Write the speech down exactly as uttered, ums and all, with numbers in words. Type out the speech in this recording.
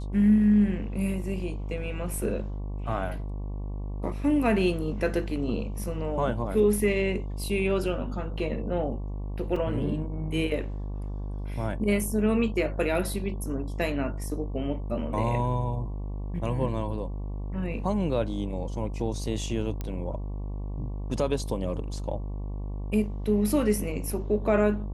うーん、えーぜひ行ってみます。はい。ハンガリーに行った時に、そのはいはい。強制収容所の関係のところうーに行っん。て、はい。で、それを見てやっぱりアウシュビッツも行きたいなってすごく思ったので、ああ、なるほど、なるほど。うん、はい。ハンガリーのその強制収容所っていうのは、ブダペストにあるんですか？えっと、そうですね、そこから